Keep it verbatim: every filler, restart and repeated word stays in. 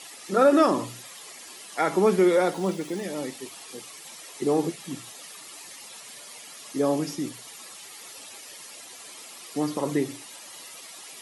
Non, non, non. Ah, comment je le, ah, comment je le connais? Ah, ok. Il est en Russie. Il est en Russie. Commence par B.